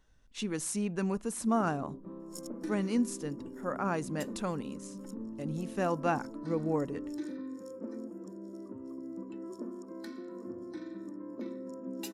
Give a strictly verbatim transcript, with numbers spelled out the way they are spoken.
She received them with a smile. For an instant, her eyes met Tony's, and he fell back, rewarded.